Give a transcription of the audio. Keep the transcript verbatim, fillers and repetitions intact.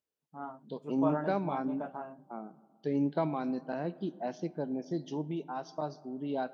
हाँ, तो जो इनका पौराणिक मान मान्य कथा है। हाँ, तो इनका मान्यता है कि ऐसे करने से जो भी आसपास बुरी